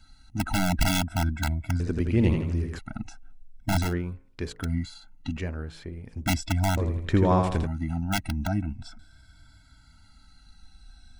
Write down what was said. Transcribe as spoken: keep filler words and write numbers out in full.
The coin paid for the drink is the beginning of the expense. Misery, disgrace, degeneracy, and bestiality too often are the unreckoned items.